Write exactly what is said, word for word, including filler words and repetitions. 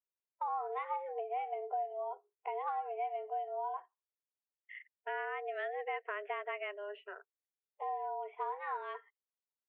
哦，那还是比那边贵多，感觉好像比那边贵多了。啊，你们那边房价大概多少？呃，我想想啊，